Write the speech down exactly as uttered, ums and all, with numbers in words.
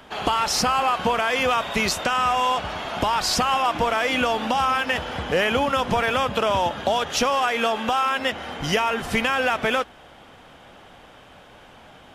Pasaba por ahí Baptistao, pasaba por ahí Lombán, el uno por el otro, Ochoa y Lombán, y al final la pelota.